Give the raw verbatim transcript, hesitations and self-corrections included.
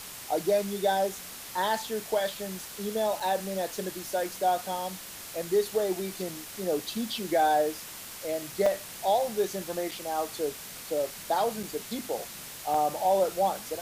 Again, you guys, ask your questions, email admin at timothy sykes dot com, and this way we can, you know, teach you guys and get all of this information out to, to thousands of people um, all at once. And